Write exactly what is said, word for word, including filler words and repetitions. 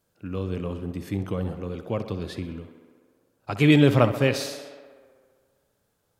lo de los veinticinco años, lo del cuarto de siglo. Aquí viene el francés.